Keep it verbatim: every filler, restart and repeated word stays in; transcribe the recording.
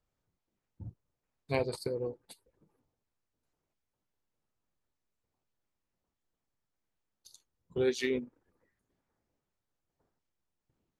هات اختيارات. كولاجين.